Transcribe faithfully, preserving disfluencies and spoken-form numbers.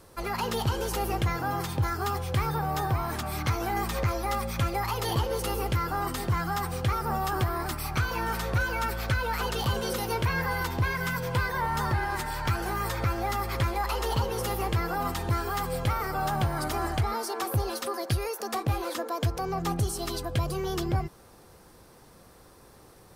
Chérie, je veux pas du minimum.